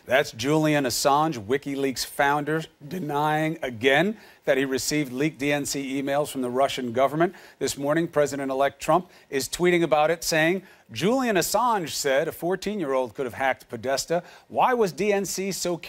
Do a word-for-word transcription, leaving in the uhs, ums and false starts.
That's Julian Assange, WikiLeaks founder, denying again that he received leaked D N C emails from the Russian government. This morning, President-elect Trump is tweeting about it, saying, Julian Assange said a fourteen-year-old could have hacked Podesta. Why was D N C so